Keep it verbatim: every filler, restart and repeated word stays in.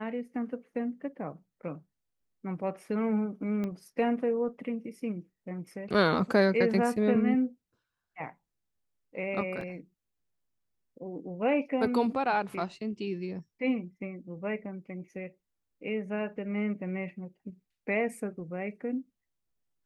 área setenta por cento de catálogo. Pronto. Não pode ser um, um de setenta e o outro trinta e cinco. Tem que ser Ah, ok, ok. Tem que ser mesmo. exatamente. Yeah. Ok. É, o, o Para bacon, comparar, tipo, faz sentido. yeah. sim, sim, o bacon tem que ser exatamente a mesma peça do bacon